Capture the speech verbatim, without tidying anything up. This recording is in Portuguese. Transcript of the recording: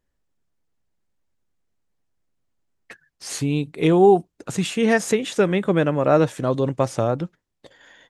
Sim, eu assisti recente também com a minha namorada, final do ano passado.